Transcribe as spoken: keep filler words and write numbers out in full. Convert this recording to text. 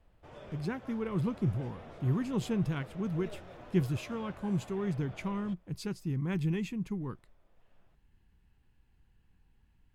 Exactly what I was looking for. The original syntax with which gives the Sherlock Holmes stories their charm and sets the imagination to work.